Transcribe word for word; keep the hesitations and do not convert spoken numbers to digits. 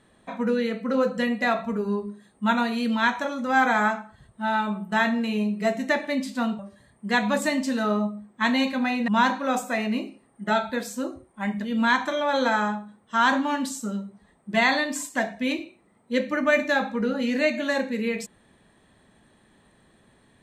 అప్పుడు ఎప్పుడు వద్దంటే అప్పుడు మనం ఈ మాత్రల ద్వారా దాన్ని గతి తప్పించడం గర్భసంచిలో అనేకమైన మార్పులు వస్తాయని డాక్టర్స్ అంటారు. ఈ మాత్రల వల్ల హార్మోన్స్ బ్యాలెన్స్ తప్పి ఎప్పుడు పడితే అప్పుడు ఇర్రెగ్యులర్ పీరియడ్స్